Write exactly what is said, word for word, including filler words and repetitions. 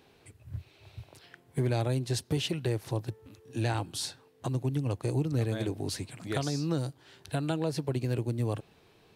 We will arrange a special day for the lambs. അന്ന് കുഞ്ഞുങ്ങളൊക്കെ ഒരു നേരമെങ്കിലും ഉപവസിക്കണം. കാരണം ഇന്ന് രണ്ടാം ക്ലാസ്സിൽ പഠിക്കുന്ന ഒരു കുഞ്ഞ് പറഞ്ഞു,